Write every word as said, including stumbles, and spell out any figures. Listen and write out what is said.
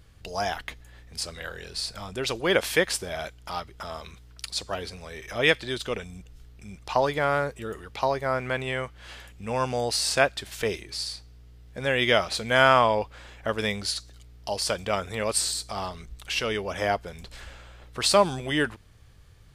black in some areas. Uh, there's a way to fix that, um, surprisingly. All you have to do is go to polygon, your, your polygon menu, normal, set to face. And there you go. So now everything's all set and done. Here, let's um, show you what happened. For some weird